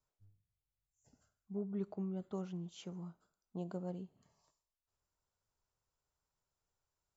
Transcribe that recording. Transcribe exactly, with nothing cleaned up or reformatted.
бублик у меня тоже ничего не говори